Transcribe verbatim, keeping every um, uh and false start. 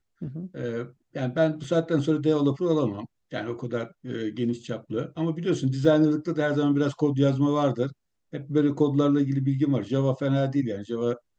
Hı hı. Ee, Yani ben bu saatten sonra developer olamam. Yani o kadar e, geniş çaplı. Ama biliyorsun designerlıkta da her zaman biraz kod yazma vardır. Hep böyle kodlarla ilgili bilgim var. Java fena değil yani. Java